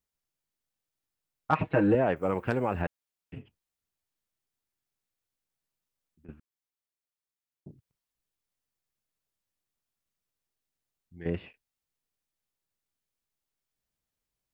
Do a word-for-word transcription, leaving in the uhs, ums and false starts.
احسن لاعب انا بتكلم على الهداف. ماشي.